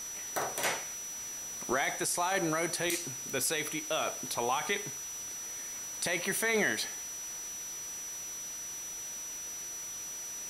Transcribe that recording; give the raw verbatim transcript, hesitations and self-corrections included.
Rack the slide and rotate the safety up. To lock it, take your fingers,